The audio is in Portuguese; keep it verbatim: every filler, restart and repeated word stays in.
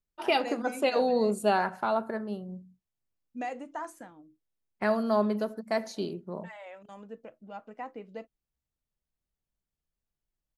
que é o que você Acredita, velho? usa? Fala pra mim. Meditação. É o nome do aplicativo. É o nome do, do aplicativo.